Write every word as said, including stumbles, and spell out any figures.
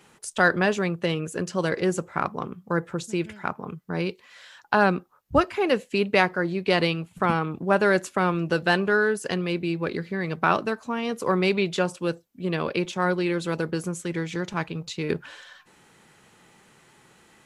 start measuring things until there is a problem or a perceived mm-hmm. problem, right? Um, what kind of feedback are you getting from, whether it's from the vendors and maybe what you're hearing about their clients, or maybe just with, you know, H R leaders or other business leaders you're talking to?